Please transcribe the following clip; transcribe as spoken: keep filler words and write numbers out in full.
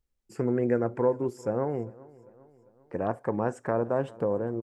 Se eu não me engano, a produção gráfica mais cara da história.